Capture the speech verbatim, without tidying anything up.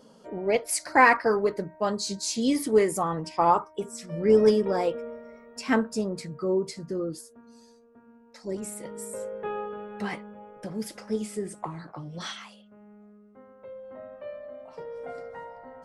Ritz cracker with a bunch of Cheez Whiz on top. It's really like tempting to go to those places, but those places are a lie.